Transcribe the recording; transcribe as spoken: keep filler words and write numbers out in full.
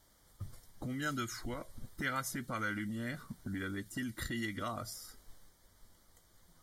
Combien de fois, terrassé par la lumière, lui avait-il crié grâce!